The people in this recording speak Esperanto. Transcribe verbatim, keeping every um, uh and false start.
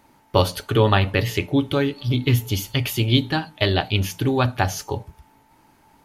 Post kromaj persekutoj li estis eksigita el la instrua tasko.